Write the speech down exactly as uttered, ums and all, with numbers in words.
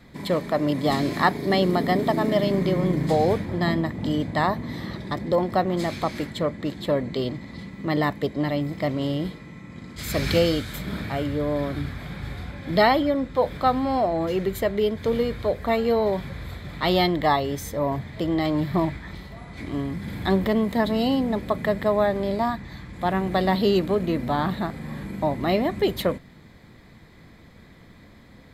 Picture kami dyan. At may maganda kami rin din boat na nakita. At doon kami napapicture-picture din. Malapit na rin kami sa gate. Ayun. Dayon po kamo. Ibig sabihin tuloy po kayo. Ayan guys. O, tingnan nyo. Mm. Ang ganda rin ng pagkagawa nila. Parang balahibo, diba? O, may picture.